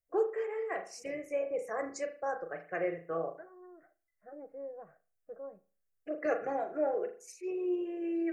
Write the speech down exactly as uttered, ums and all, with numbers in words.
ここから修正で さんじゅっパーセント とか引かれると、さんじゅうはすごい。とかもう、もううち